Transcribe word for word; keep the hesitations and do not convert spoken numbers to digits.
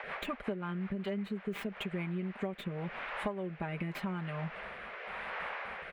took the lamp and entered the subterranean grotto, followed by Gaetano.